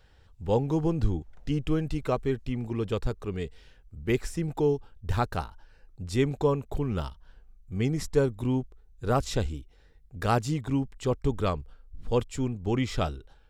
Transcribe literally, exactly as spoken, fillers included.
Bangabandhu T twenty কাপের টিমগুলো যথাক্রমে Beximco Dhaka, Gemcon Khulna, minister group Rajshahi, Gazi group Chittagong, Fortune Barishal